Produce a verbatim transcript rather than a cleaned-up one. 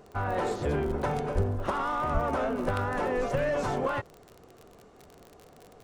To harmonize this way.